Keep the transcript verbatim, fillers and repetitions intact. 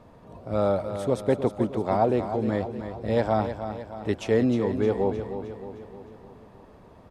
Uh, il suo aspetto culturale come era decenni, ovvero